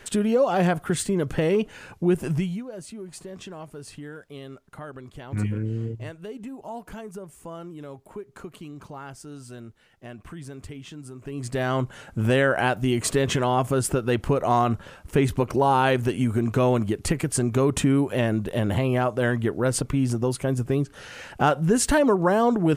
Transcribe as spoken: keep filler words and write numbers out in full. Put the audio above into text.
Studio, I have Christina Pei with the U S U Extension Office here in Carbon County, mm-hmm. and they do all kinds of fun, you know, quick cooking classes and, and presentations and things down there at the Extension Office that they put on Facebook Live that you can go and get tickets and go to and, and hang out there and get recipes and those kinds of things. Uh, this time around with